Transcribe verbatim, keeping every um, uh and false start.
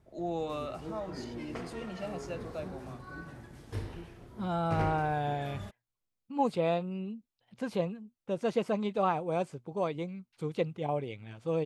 我好奇，所以你现在还是在做代工吗？呃，目前之前的这些生意都还维持，不过已经逐渐凋零了，所以